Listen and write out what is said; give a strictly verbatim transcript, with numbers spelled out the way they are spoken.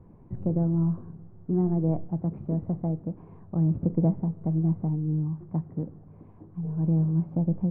けども、今まで私を支えて応援してくださった皆さんにも深くあのお礼を申し上げたい